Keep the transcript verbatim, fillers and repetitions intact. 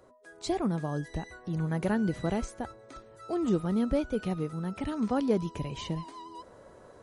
C'era una volta, in una grande foresta, un giovane abete che aveva una gran voglia di crescere.